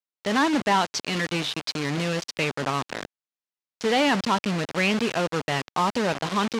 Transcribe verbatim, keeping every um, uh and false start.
then I'm about to introduce you to your newest favorite author. Today I'm talking with Randy Overbeck, author of The Haunted